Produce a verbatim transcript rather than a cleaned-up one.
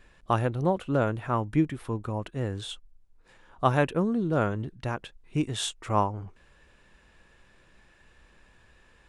I had not learned how beautiful God is. I had only learned that He is strong.